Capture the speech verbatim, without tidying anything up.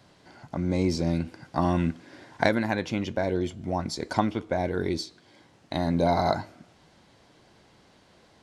amazing. Um, I haven't had to change the batteries once. It comes with batteries, and uh,